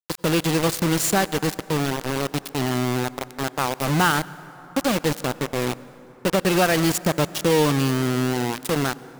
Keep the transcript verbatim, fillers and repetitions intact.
leggere il vostro messaggio, questo poi me lo dice nella prossima pausa, ma cosa ne pensate voi? Per quanto riguarda gli scapaccioni, insomma,